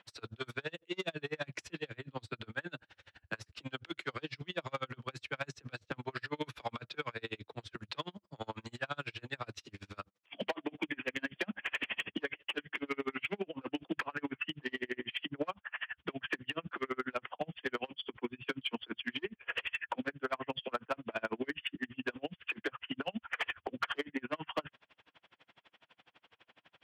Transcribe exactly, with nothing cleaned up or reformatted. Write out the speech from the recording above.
devait et allait accélérer dans ce domaine, ce qui ne peut que réjouir le brestois Sébastien Beaujeau, formateur et consultant en I A générative. On parle beaucoup des Américains. Il y a quelques jours, on a beaucoup parlé aussi des Chinois. Donc c'est bien que la France et l'Europe se positionnent sur ce sujet. Qu'on mette de l'argent sur la table, bah oui, évidemment, c'est pertinent. Qu'on crée des infrastructures.